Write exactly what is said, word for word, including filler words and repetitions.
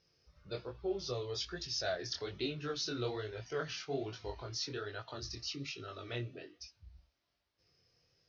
The proposal was criticized for dangerously lowering the threshold for considering a constitutional amendment.